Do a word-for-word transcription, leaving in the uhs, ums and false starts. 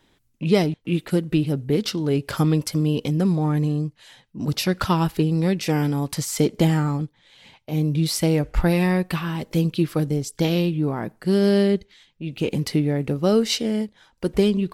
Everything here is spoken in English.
Yeah, you could be habitually coming to me in the morning with your coffee and your journal to sit down and you say a prayer. God, thank you for this day. You are good. You get into your devotion, but then you